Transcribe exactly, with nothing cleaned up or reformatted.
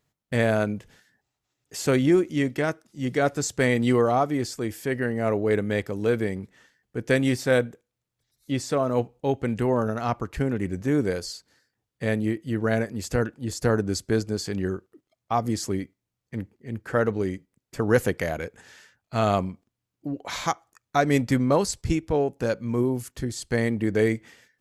And so you you got you got to Spain. You were obviously figuring out a way to make a living, but then you said you saw an op- open door and an opportunity to do this, and you you ran it and you started you started this business, and you're obviously in, incredibly terrific at it. Um, how, I mean, do most people that move to Spain, do they